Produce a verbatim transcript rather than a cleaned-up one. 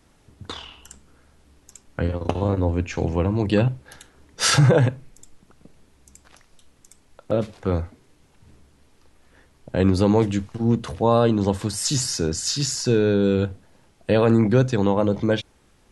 Allez, run, en veux-tu, en voilà, mon gars. Hop. Allez, il nous en manque du coup trois, il nous en faut six, six euh, Iron Ingot et on aura notre machine.